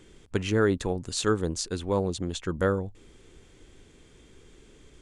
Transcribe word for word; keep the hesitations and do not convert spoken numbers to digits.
But Jerry told the servants as well as Mister Barrel.